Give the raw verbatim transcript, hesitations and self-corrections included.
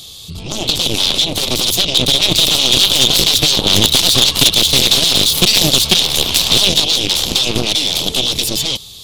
Automatización.